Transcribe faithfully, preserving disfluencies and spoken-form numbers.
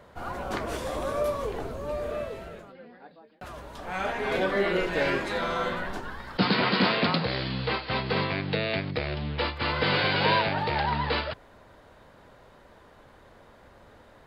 Happy birthday, John.